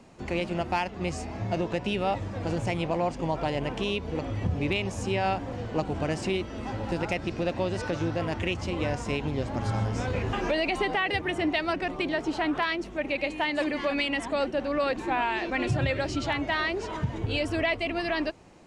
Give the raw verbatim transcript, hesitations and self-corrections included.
Que hi hagi una part més educativa que s'ensenyi valors com el treball en equip, la convivència, la cooperació, tot aquest tipus de coses que ajuden a créixer i a ser millors persones. Pues aquesta tarda presentem el cartell dels seixanta anys perquè aquest any l'agrupament Escolta d'Olot fa, bueno, celebra els seixanta anys i es durà a terme durant tot